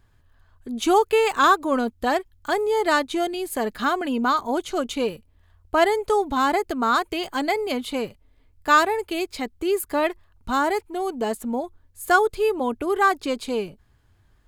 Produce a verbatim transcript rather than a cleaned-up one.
જો કે આ ગુણોત્તર અન્ય રાજ્યોની સરખામણીમાં ઓછો છે, પરંતુ ભારતમાં તે અનન્ય છે કારણ કે છત્તીસગઢ ભારતનું દસમું સૌથી મોટું રાજ્ય છે.